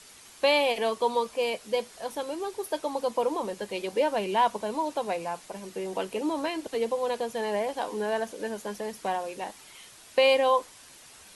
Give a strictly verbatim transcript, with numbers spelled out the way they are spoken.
Pero como que, de, o sea, a mí me gusta como que por un momento que yo voy a bailar, porque a mí me gusta bailar, por ejemplo, y en cualquier momento yo pongo una canción de esa, una de, las, de esas canciones para bailar. Pero